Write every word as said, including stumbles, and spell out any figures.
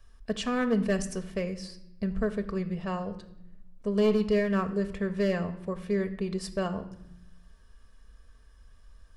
A charm invests a face, imperfectly beheld. The lady dare not lift her veil, for fear it be dispelled.